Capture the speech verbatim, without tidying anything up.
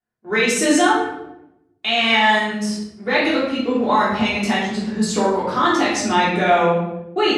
racism, and regular people who aren't paying attention to the historical context might go, wait,